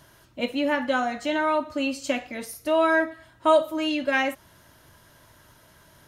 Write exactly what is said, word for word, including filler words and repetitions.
If you have Dollar General, please check your store. Hopefully you guys